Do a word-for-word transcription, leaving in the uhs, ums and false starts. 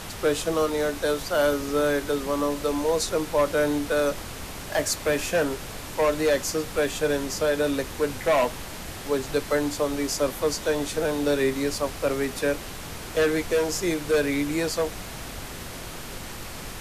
expression on your tips, as uh, it is one of the most important uh, expression for the excess pressure inside a liquid drop, which depends on the surface tension and the radius of curvature. Here we can see if the radius of